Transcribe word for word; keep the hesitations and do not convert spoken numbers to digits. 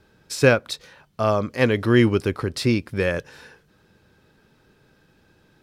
accept um, and agree with the critique that